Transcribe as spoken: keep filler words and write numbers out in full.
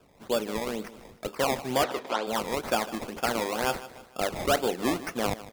flooding rain across much of Taiwan or southeastern China last uh, several weeks now.